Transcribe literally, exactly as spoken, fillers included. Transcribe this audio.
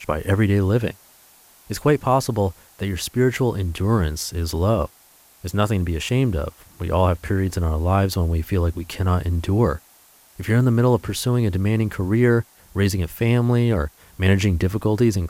by everyday living. It's quite possible that your spiritual endurance is low. It's nothing to be ashamed of. We all have periods in our lives when we feel like we cannot endure. If you're in the middle of pursuing a demanding career, raising a family, or managing difficulties in